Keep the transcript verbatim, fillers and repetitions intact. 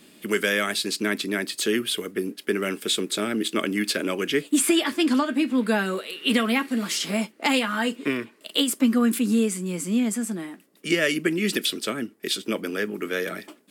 with A I since nineteen ninety-two, so I've been, it's been around for some time. It's not a new technology. You see, I think a lot of people will go, it only happened last year. A I, mm. it's been going for years and years and years, hasn't it? Yeah, you've been using it for some time. It's just not been labelled with A I.